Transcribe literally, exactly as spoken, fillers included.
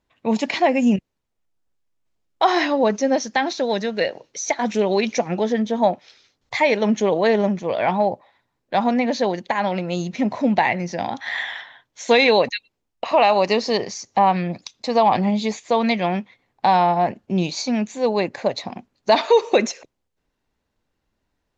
我就看到一个影。哎呀，我真的是当时我就给吓住了。我一转过身之后，他也愣住了，我也愣住了。然后，然后那个时候我就大脑里面一片空白，你知道吗？所以我就后来我就是嗯，就在网上去搜那种呃女性自慰课程，然后我就